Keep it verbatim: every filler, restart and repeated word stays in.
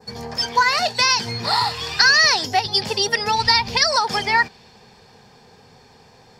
Why, I bet... I bet you could even roll that hill over there